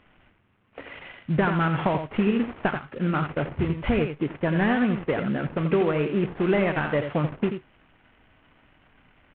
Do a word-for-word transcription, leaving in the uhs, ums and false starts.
Där man har tillsatt en massa syntetiska näringsämnen som då är isolerade från sitt